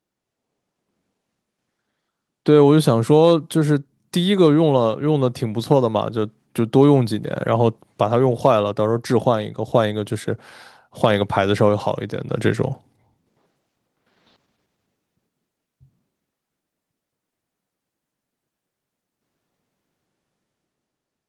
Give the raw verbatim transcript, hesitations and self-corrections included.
对，我就想说，就是第一个用了用的挺不错的嘛，就就多用几年，然后把它用坏了，到时候置换一个，换一个就是换一个牌子稍微好一点的这种。